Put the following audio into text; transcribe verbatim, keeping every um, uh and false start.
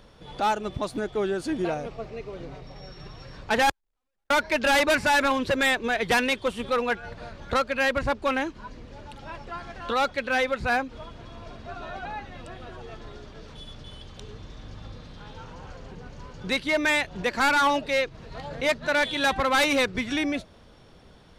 Car में फंसने की वजह से गिरा है। फंसने की वजह से। अच्छा, ट्रक के ड्राइवर साहब हैं, उनसे मैं, मैं जानने की कोशिश करूंगा। ट्रक के ड्राइवर साहब कौन है? ट्रक के ड्राइवर साहब, देखिए मैं दिखा रहा हूं कि एक तरह की लापरवाही है। बिजली मिस्त्री